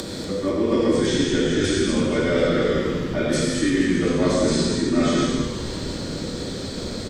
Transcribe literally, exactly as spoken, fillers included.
Работа по защите общественного порядка, обеспечению безопасности наших